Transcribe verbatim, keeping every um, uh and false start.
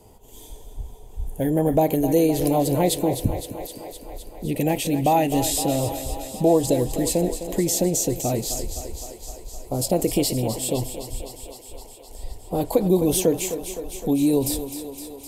I remember back in the days when I was in high school, you can actually buy this uh, boards that are pre-sensitized. Uh, it's not the case anymore. So, a quick Google search will yield